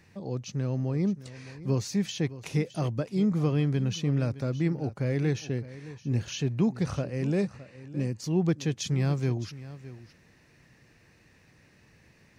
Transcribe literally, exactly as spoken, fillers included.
עוד שני הומואים, והוסיף שכ-ארבעים גברים ונשים להט"בים, או כאלה שנחשדו ככאלה, נעצרו בצ'צ'ניה והושתו.